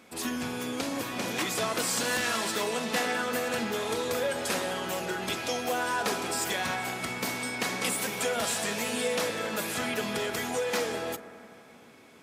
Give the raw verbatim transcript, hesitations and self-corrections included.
These are the sounds going down in another town underneath the wide open sky. It's the dust in the air and the freedom everywhere.